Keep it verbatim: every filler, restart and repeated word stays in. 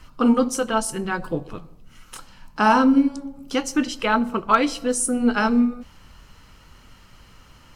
und nutze das in der Gruppe. Ähm, jetzt würde ich gerne von euch wissen, ähm,